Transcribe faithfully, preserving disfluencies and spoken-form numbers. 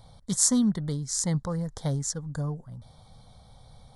It seemed to be simply a case of going.